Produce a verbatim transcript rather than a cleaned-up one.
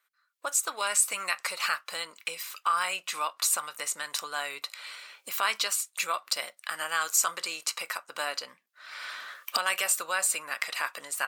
What's the worst thing that could happen if I dropped some of this mental load? If I just dropped it and allowed somebody to pick up the burden? Well, I guess the worst thing that could happen is that